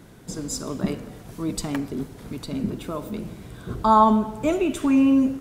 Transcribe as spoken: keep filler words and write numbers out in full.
And so they retained the, retained the trophy. Um, in between